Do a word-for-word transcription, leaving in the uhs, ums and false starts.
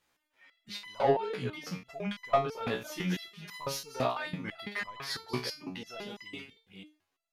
Ich glaube, in diesem Punkt gab es eine ziemlich umfassende Einmütigkeit zugunsten dieser Idee.